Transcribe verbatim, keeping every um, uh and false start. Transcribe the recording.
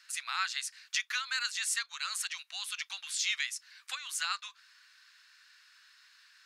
imagens de câmeras de segurança de um posto de combustíveis. Foi usado